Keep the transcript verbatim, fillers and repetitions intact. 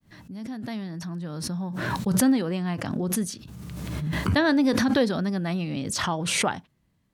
你在看《但愿人长久》的时候，我真的有恋爱感，我自己。当然，那个他对手的那个男演员也超帅。